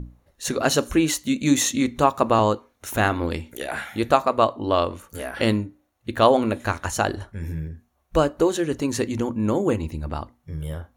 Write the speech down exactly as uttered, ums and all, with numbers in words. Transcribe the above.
So as a priest, you, you you talk about family. Yeah. You talk about love. Yeah. And ikaw ang nagkakasal. Mm-hmm. But those are the things that you don't know anything about. Yeah.